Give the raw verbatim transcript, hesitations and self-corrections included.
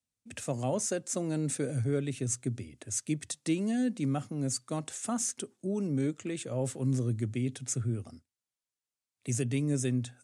Mit Voraussetzungen für erhörliches Gebet. Es gibt Dinge, die machen es Gott fast unmöglich, auf unsere Gebete zu hören. Diese Dinge sind